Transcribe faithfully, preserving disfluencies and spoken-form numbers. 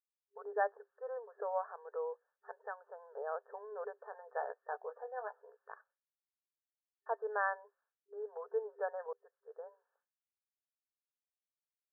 우리가 죽기를 무서워함으로 한평생 매어 종 노릇하는 자였다고 설명하십니다. 하지만 이 모든 이전의 모습들은